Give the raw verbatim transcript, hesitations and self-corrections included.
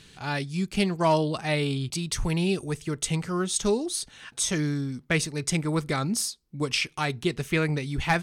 Uh, you can roll a d twenty with your Tinkerer's tools to basically tinker with guns, which I get the feeling that you have